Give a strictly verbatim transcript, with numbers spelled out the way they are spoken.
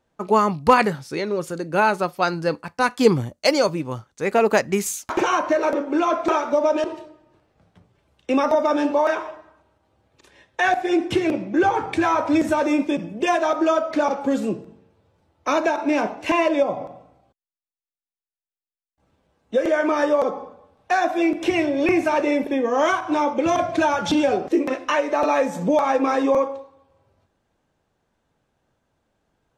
Going bad, so you know, so the Gaza fans them attack him. Anyhow, people, take a look at this. Cartel of the blood clot government. In my government, boy. Effing king blood clot lizard in the dead of blood clot prison. And that me I tell you. You hear my youth? Effing king lizard in the rotten of blood clot jail. Think me idolize boy, my youth.